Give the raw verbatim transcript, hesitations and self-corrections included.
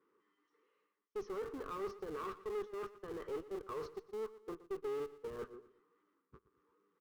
Sie sollten aus der Nachkommenschaft seiner Eltern ausgesucht und gewählt werden.